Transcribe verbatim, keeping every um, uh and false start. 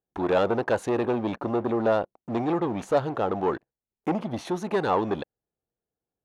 പുരാതന കസേരകൾ വിൽക്കുന്നതിലുള്ള നിങ്ങളുടെ ഉത്സാഹം കാണുമ്പോൾ എനിക്ക് വിശ്വസിക്കാനാവുന്നില്ല.